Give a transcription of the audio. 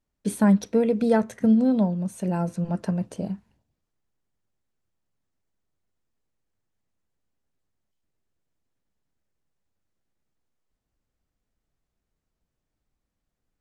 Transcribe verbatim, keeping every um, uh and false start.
Bir sanki böyle bir yatkınlığın olması lazım matematiğe.